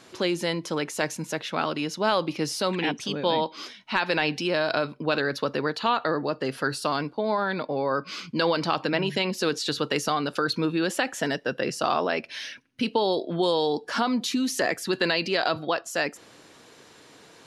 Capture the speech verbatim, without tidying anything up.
plays into like sex and sexuality as well, because so many Absolutely. people have an idea of whether it's what they were taught or what they first saw in porn, or no one taught them anything. So it's just what they saw in the first movie with sex in it that they saw. Like, people will come to sex with an idea of what sex